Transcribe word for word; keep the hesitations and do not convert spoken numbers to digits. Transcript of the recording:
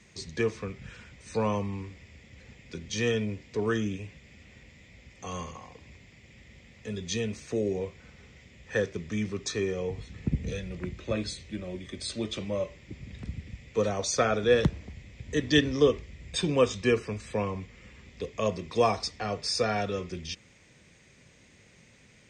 It's different from the Gen three um, and the Gen four had the beaver tails and the replace, you know, you could switch them up. But outside of that, it didn't look too much different from the other Glocks outside of the